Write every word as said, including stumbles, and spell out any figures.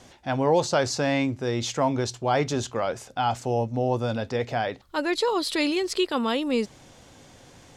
And we're also seeing the strongest wages growth uh, for more than a decade. अगरचे Australians की कमाई में